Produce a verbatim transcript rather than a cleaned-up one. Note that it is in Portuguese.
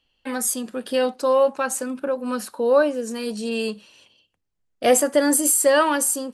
assim, porque eu tô passando por algumas coisas, né, de essa transição, assim,